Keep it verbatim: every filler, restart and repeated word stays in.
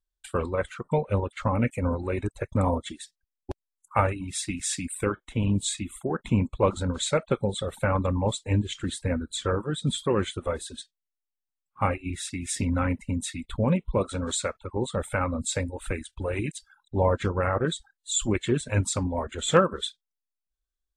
for electrical, electronic, and related technologies. I E C C thirteen C fourteen plugs and receptacles are found on most industry-standard servers and storage devices. I E C C nineteen C twenty plugs and receptacles are found on single-phase blades, larger routers, switches, and some larger servers.